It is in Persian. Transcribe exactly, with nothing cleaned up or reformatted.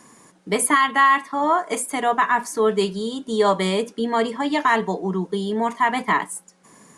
به سردردها، اضطراب افسردگی، دیابت، بیماریهای قلب و عروقی مرتبط است.